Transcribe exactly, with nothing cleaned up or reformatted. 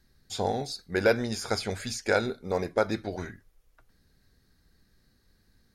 sens, mais l'administration fiscale n'en est pas dépourvue.